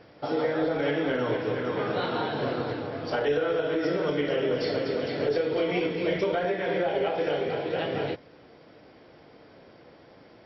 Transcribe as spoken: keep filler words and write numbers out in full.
नहीं लेना होता साढ़े तरह लग रही थी ना मम्मी डैडी बच्चे बच्चे कोई नहीं तो मैं